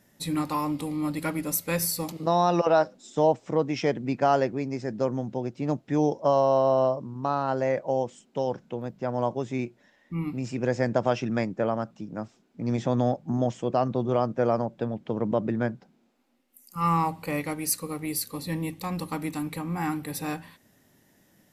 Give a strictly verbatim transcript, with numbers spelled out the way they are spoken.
Sì, una tantum, ti capita spesso? No, allora soffro di cervicale, quindi se dormo un pochettino più eh, male o storto, mettiamola così, Mm. mi si presenta facilmente la mattina. Quindi mi sono mosso tanto durante la notte, molto probabilmente. Ah, ok, capisco, capisco. Sì, ogni tanto capita anche a me, anche se